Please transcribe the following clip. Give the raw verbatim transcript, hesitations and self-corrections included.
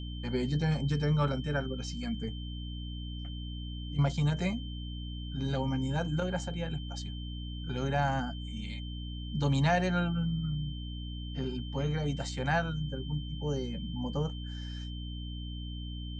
Eh, yo, te, yo te vengo a plantear algo lo siguiente. Imagínate, la humanidad logra salir al espacio, logra eh, dominar el, el poder gravitacional de algún tipo de motor,